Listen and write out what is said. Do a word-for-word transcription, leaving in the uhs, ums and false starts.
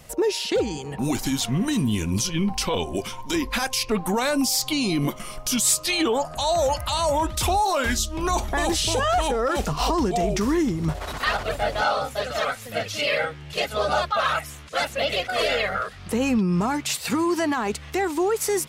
machine. With his minions in tow, they hatched a grand scheme to steal all our toys. No! And shatter the holiday dream. Out with the dolls, the jokes, and the cheer. Kids will love box. Let's make it clear. They marched through the night, their voices